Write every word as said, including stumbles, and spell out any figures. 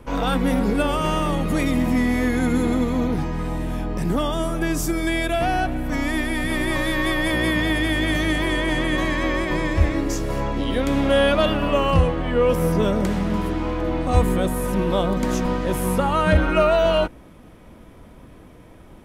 I'm in love with you and all this little things. You never love yourself half as much as I love.